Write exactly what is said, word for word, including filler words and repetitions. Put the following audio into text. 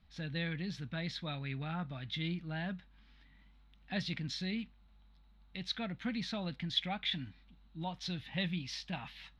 So there it is, the bass Wah Wee Wah by G Lab. As you can see, it's got a pretty solid construction, lots of heavy stuff.